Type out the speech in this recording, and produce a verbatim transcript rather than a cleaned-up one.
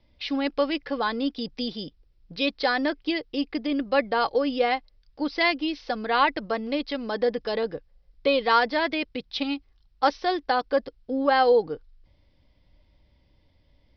भिक्षुएं भविक्खवाणी कीती ही जे चाणक्य इक दिन बड्डा होइयै कुसै गी सम्राट बनने च मदद करग ते राजा दे पिच्छें असल ताकत उ'ऐ होग।